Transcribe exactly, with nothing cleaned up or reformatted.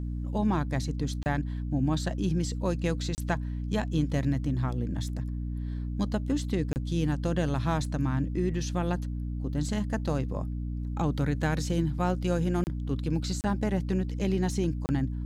omaa käsitystään muun muassa ihmisoikeuksista ja internetin hallinnasta. Mutta pystyykö Kiina todella haastamaan Yhdysvallat, kuten se ehkä toivoo? Autoritaarisiin valtioihin on tutkimuksissaan perehtynyt Elina Sinkkonen